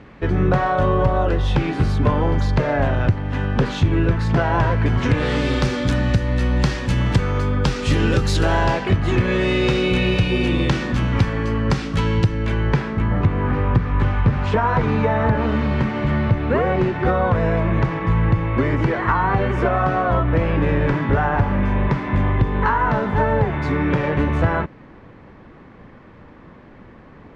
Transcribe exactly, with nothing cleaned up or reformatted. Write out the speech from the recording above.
Sitting by the water, she's a smokestack, but she looks like a dream. She looks like a dream. Cheyenne, where you going? With your eyes all painted black. I've heard too many times.